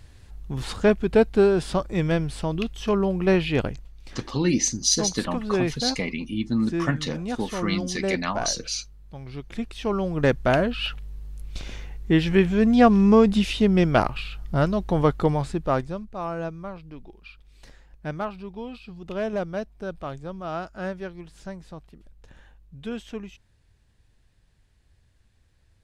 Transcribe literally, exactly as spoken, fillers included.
vous serez peut-être euh, sans, et même sans doute sur l'onglet Gérer. The police insisted on confiscating even the printer for forensic analysis. Donc je clique sur l'onglet Page et je vais venir modifier mes marges. Hein, donc on va commencer par exemple par la marge de gauche. La marge de gauche, je voudrais la mettre par exemple à un virgule cinq centimètres. Deux solutions.